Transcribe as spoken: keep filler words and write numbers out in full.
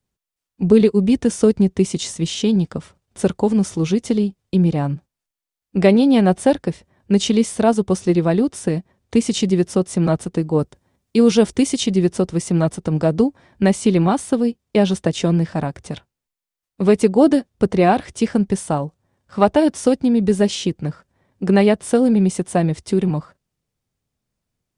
Были убиты сотни тысяч священников, церковнослужителей и мирян. Гонения на церковь начались сразу после революции, тысяча девятьсот семнадцатый год, и уже в тысяча девятьсот восемнадцатом году носили массовый и ожесточенный характер. В эти годы патриарх Тихон писал: «Хватают сотнями беззащитных, гноят целыми месяцами в тюрьмах,